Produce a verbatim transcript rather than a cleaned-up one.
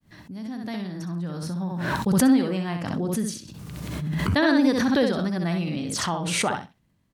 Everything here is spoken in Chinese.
你在看单元很长久的时候，我真的有恋爱感，我自己。当然，那个他对手那个男演员也超帅，